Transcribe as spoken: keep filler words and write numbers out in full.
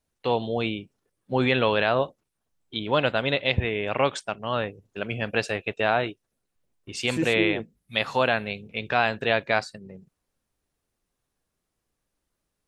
todo muy, muy bien logrado. Y bueno, también es de Rockstar, ¿no? De, de la misma empresa de G T A y, y Sí, siempre sí. mejoran en, en cada entrega que hacen.